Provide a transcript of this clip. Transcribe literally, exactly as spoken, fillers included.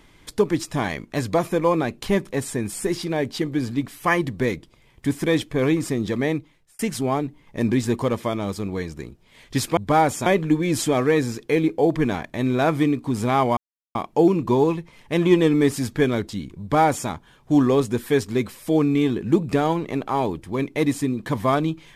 Stoppage time as Barcelona kept a sensational Champions League fight back to thrash Paris Saint-Germain six one and reach the quarterfinals on Wednesday. Despite Barca, Luis Suarez's early opener and Lavin Kurzawa's own goal and Lionel Messi's penalty, Barca, who lost the first leg four nil, looked down and out when Edison Cavani